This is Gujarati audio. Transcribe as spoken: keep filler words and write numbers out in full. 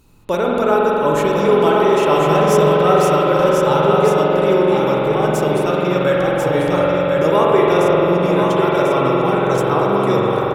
પરંપરાગત ઔષધિઓ માટે શાંઘાઈ સહકાર સંગઠન આરોગ્ય મંત્રીઓની વર્તમાન સંસ્થાકીય બેઠક હેઠળ નવા પેટા સમૂહની રચના કરવાનો પણ પ્રસ્તાવ મૂક્યો હતો.